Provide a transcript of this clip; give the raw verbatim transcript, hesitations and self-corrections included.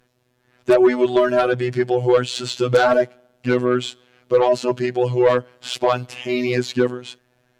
That we would learn how to be people who are systematic givers, but also people who are spontaneous givers.